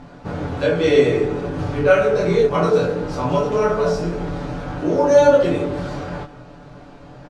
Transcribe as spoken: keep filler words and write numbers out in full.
දැන් මේ පිටාටින් ගියේ මටද සම්මත කරාට පස්සේ ඕනෑම කෙනෙක්